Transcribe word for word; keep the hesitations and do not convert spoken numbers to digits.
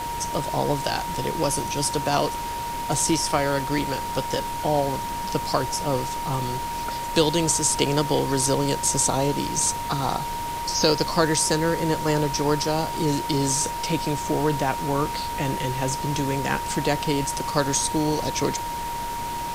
of all of that, that it wasn't just about a ceasefire agreement, but that all the parts of um, building sustainable, resilient societies. Uh, so the Carter Center in Atlanta, Georgia is, is taking forward that work and, and has been doing that for decades. The Carter School at George